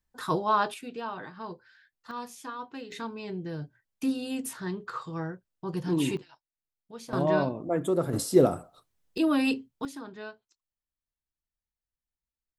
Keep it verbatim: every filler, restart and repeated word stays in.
头啊去掉，然后它虾背上面的第一层壳儿我给它去嗯，掉。我想着，哦，那你做的很细了。因为我想着